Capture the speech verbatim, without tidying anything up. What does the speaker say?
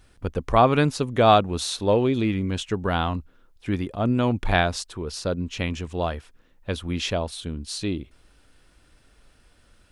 But the providence of God was slowly leading Mister Brown through the unknown paths to a sudden change of life, as we shall soon see.